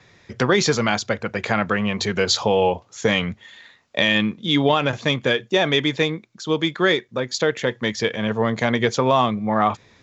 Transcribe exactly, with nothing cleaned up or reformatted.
the racism aspect that they kind of bring into this whole thing. And you want to think that, yeah, maybe things will be great, like Star Trek makes it, and everyone kind of gets along more often